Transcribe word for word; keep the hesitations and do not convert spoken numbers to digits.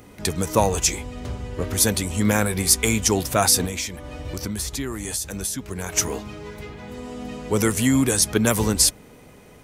of mythology, representing humanity's age-old fascination with the mysterious and the supernatural. Whether viewed as benevolent